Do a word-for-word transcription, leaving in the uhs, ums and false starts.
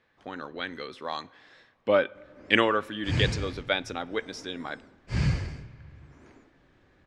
point or when goes wrong. But in order for you to get to those events, and I've witnessed it in my